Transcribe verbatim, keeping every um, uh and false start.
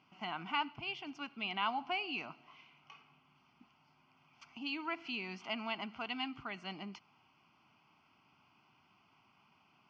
him. Have patience with me, and I will pay you. He refused and went and put him in prison until